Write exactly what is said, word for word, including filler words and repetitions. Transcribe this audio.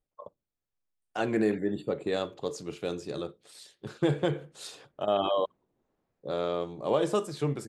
Angenehm, wenig Verkehr, trotzdem beschweren sich alle. Äh, ähm, aber es hat sich schon ein bisschen